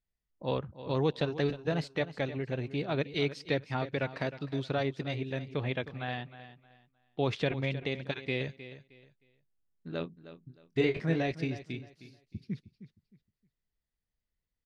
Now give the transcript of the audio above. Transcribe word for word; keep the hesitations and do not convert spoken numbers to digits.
और और वो चलते हुए ना स्टेप कैलकुलेट करके कि अगर एक स्टेप यहाँ पे रखा है तो दूसरा इतने ही लेंथ पे वहीं रखना है, पोस्चर मेंटेन करके। मतलब देखने लायक चीज थी।